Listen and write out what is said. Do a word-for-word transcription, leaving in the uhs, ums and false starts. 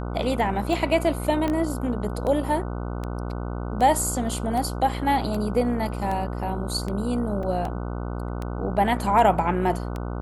تقليد أعمى. في حاجات الفيمينيزم بتقولها بس مش مناسبة احنا يعني ديننا ك... كمسلمين و... وبنات عرب عامة.